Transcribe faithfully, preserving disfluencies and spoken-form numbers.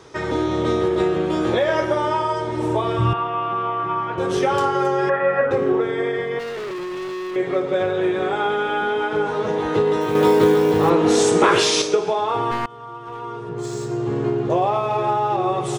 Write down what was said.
They're gone far to shine the great rebellion and smash the bombs of